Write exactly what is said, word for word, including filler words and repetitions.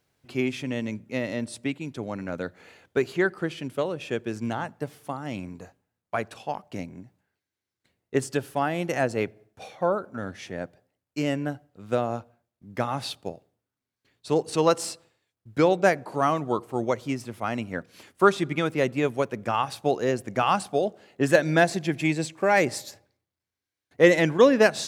and, and speaking to one another. But here, Christian fellowship is not defined by talking. It's defined as a partnership in the gospel. So, so let's build that groundwork for what he's defining here. First, you begin with the idea of what the gospel is. The gospel is that message of Jesus Christ. And, and really that